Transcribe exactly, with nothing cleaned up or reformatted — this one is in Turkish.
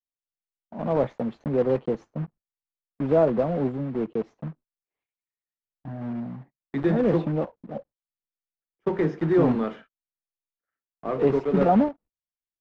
Ona başlamıştım. Yarıda kestim. Güzeldi ama uzun diye kestim. Ee, bir de evet, çok, şimdi... çok eski değil onlar. Artık eskidi o kadar... ama